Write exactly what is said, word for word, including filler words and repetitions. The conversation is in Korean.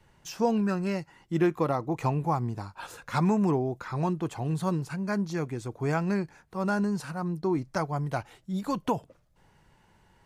수억 명에 이를 거라고 경고합니다. 가뭄으로 강원도 정선 산간 지역에서 고향을 떠나는 사람도 있다고 합니다. 이것도